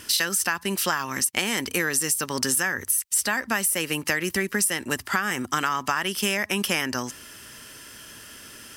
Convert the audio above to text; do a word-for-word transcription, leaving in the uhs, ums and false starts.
show-stopping flowers, and irresistible desserts. Start by saving thirty-three percent with Prime on all body care and candles.